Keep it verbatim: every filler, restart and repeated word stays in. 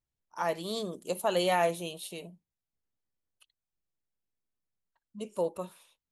Arim, eu falei, ai, gente, me poupa.